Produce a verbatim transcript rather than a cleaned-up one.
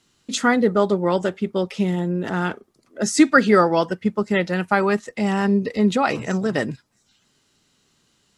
trying to build a world that people can, uh, a superhero world that people can identify with and enjoy and live in.